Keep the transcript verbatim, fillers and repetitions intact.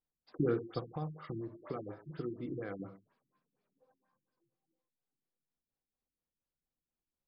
Floats apart from its cloud through the air.